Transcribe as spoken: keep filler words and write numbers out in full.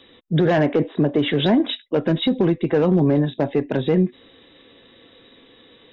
Durant aquests mateixos anys, la tensió política del moment es va fer present.